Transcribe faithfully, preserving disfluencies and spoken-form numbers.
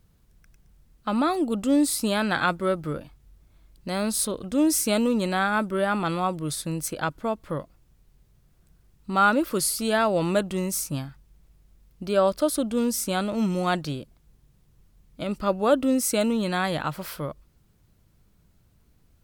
Amango dunsia na abrɛbrɛ, nanso dunsia no nyinaa abere ama no aboro so nti aporɔporɔ. Maame fosua wɔ mma dunsia. Deɛ ɔtɔ so dunsia no mmu ade. Mpaboa dunsia no nyinaa yɛ afoforo.